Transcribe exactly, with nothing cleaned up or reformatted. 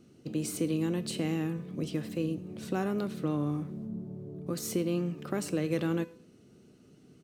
Maybe sitting on a chair with your feet flat on the floor, or sitting cross-legged on a